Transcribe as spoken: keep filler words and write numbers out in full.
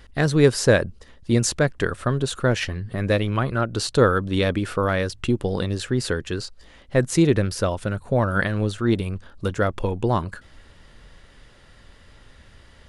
As we have said, the inspector, from discretion, and that he might not disturb the Abbé Faria's pupil in his researches, had seated himself in a corner and was reading Le Drapeau Blanc.